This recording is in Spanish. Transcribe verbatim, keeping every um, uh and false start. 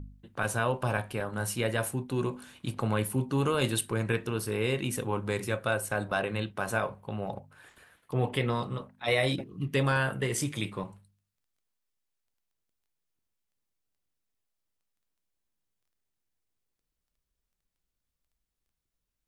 pasado para que aún así haya futuro y como hay futuro ellos pueden retroceder y se- volverse a pa- salvar en el pasado, como, como que no, no, ahí hay un tema de cíclico.